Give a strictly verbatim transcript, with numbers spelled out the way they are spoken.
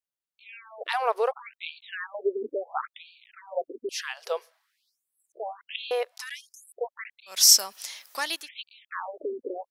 È un lavoro che ho scelto. E durante il tuo percorso, quali difficoltà